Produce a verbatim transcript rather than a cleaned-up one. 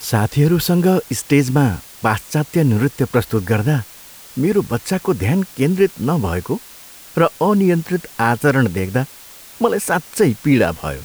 साथीहरूसँग स्टेजमा पाश्चात्य नृत्य प्रस्तुत गर्दा मेरो बच्चाको ध्यान केन्द्रित नभएको र अनियन्त्रित आचरण देख्दा मलाई साँच्चै पीडा भयो।